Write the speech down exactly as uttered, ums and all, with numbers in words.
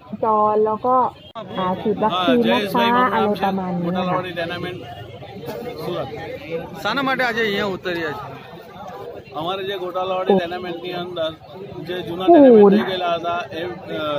จรแล้วก็ฉีดวัคซีนนะคะอะไรประมาณนี้นะคะશાના માટે આજે અહીંયા ઉતર્યા છે અમારે જે ગોટાલાવાડી ટેનામેન્ટની અંદર જે જૂના ટેનામેન્ટ થઈ ગયેલા હતા એ